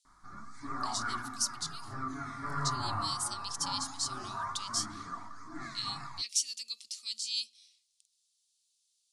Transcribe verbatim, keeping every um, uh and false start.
inżynierów kosmicznych, czyli my sami chcieliśmy się nauczyć, jak się do tego podchodzi,